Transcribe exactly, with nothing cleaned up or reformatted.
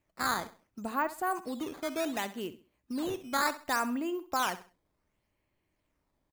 ᱟᱨ ᱵᱷᱟᱨᱥᱟᱢ ᱩᱫᱩᱜ ᱥᱚᱫᱚᱨ ᱞᱟᱹᱜᱤᱫ ᱢᱤᱫ ᱵᱟᱨ ᱴᱟᱢᱵᱞᱤᱝ ᱯᱟᱥ